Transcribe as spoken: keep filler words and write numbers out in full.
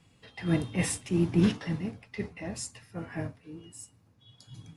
to an S T D clinic to test for herpes.